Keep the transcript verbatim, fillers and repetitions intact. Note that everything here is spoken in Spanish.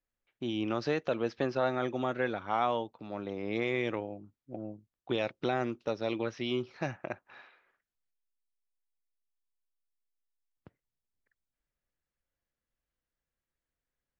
Y no sé, tal vez pensaba en algo más relajado, como leer o, o cuidar plantas, algo así.